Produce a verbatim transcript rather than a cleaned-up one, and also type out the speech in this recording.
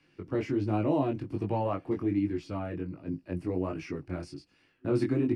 The pressure is not on to put the ball out quickly to either side and, and, and throw a lot of short passes. That was a good indication.